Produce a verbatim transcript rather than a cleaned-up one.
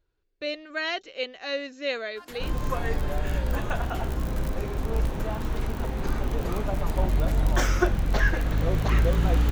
Bin red in O zero, please.